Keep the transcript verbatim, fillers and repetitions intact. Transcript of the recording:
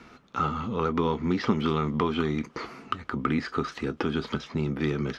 A, lebo myslím, že len v Božej blízkosti a to, že sme s ním vieme